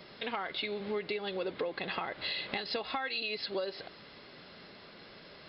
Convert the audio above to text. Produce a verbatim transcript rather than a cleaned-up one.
heart. You were dealing with a broken heart. And so Heart Ease was